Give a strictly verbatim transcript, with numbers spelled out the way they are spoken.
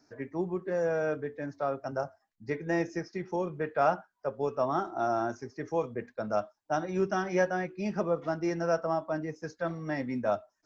thirty two bit bit install कंदा जेकॾहिं sixty four bit आहे त पोइ तव्हां सिक्सटी फोर बिट कंदा तव्हां इहो तव्हां इहा तव्हांखे कीअं ख़बर पवंदी इन लाइ तव्हां पंहिंजे सिस्टम में वेंदा